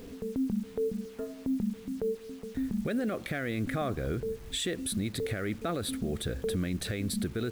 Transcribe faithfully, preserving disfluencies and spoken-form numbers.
When they're not carrying cargo, ships need to carry ballast water to maintain stability